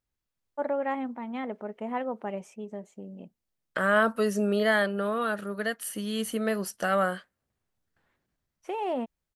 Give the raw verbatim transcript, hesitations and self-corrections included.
O Rugrats en pañales, porque es algo parecido así. Ah, pues mira, no, a Rugrats sí, sí me gustaba. Sí,